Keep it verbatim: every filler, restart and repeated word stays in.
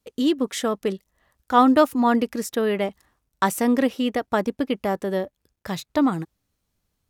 ഈ ബുക്ക് ഷോപ്പിൽ "count of മോണ്ടി Cristo" യുടെ അസംഗൃഹീത പതിപ്പ് കിട്ടാത്തത് കഷ്ടമാണ്.